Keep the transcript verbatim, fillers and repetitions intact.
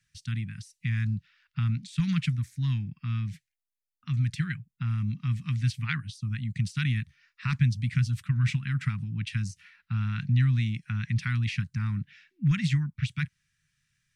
study this. And um, so much of the flow of of material um, of, of this virus so that you can study it happens because of commercial air travel, which has uh, nearly uh, entirely shut down. What is your perspective?